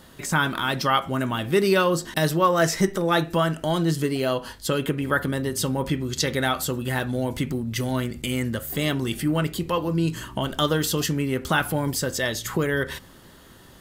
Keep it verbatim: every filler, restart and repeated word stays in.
next time I drop one of my videos, as well as hit the like button on this video so it could be recommended so more people can check it out, so we can have more people join in the family. If you want to keep up with me on other social media platforms such as Twitter,